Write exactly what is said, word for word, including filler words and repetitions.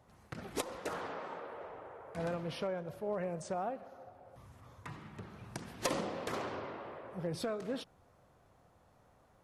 And then I'm going to show you on the forehand side. Okay, so this